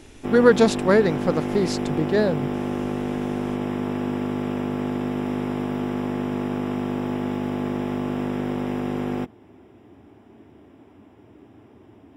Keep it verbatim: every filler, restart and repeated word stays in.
We were just waiting for the feast to begin.